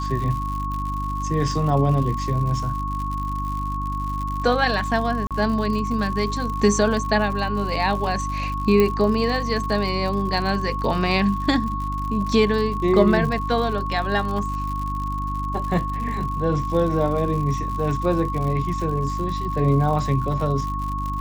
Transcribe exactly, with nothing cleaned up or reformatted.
Sí, sí, es una buena elección esa. Todas las aguas están buenísimas. De hecho, de solo estar hablando de aguas y de comidas, ya hasta me dieron ganas de comer. Y quiero sí. comerme todo lo que hablamos. Después de haber iniciado, después de que me dijiste del sushi, terminamos en cosas